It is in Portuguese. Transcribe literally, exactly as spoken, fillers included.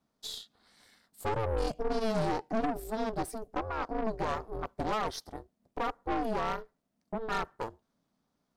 foram me, me levando assim, para um lugar, uma pilastra, para apoiar o mapa.